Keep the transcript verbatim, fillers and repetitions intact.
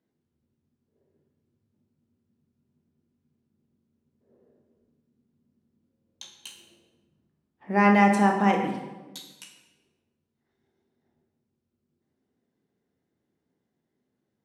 Rana ta faɗi.